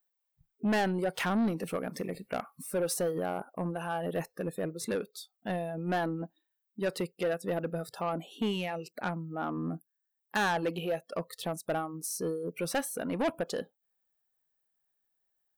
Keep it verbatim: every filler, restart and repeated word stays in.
Men jag kan inte frågan tillräckligt bra för att säga om det här är rätt eller fel beslut. Men jag tycker att vi hade behövt ha en helt annan ärlighet och transparens i processen i vårt parti.